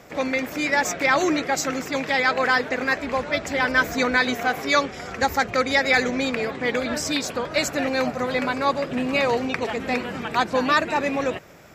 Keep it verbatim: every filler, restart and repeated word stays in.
Convencidas que a única solución que hai agora alternativa ao peche é a nacionalización da factoría de aluminio, pero insisto, este non é un problema novo, nin é o único que ten a comarca, vémolo.